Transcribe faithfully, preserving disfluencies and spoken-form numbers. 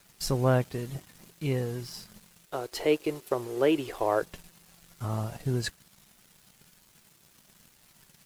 selected is uh, taken from Ladyheart, uh, who is